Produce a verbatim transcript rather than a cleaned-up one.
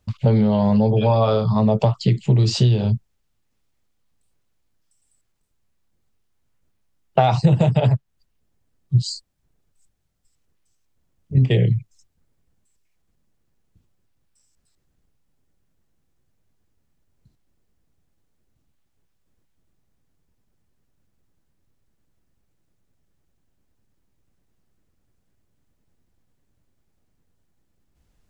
Même un endroit, euh, un appart qui est cool aussi. euh. Ah, ok.